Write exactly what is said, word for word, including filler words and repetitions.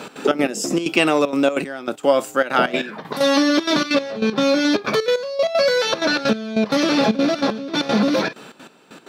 So I'm going to sneak in a little note here on the twelfth fret high E.